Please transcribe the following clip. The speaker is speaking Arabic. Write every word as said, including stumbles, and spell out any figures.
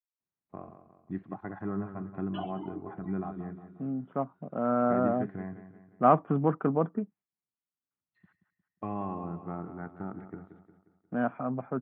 فدي بتبقى حاجة حلوة إن إحنا نتكلم مع بعض وإحنا بنلعب يعني. إمم، صح. فهي دي آآ الفكرة يعني. لعبت سبورك البارتي؟ آه، ب لعبتها قبل كده. هي ح باحس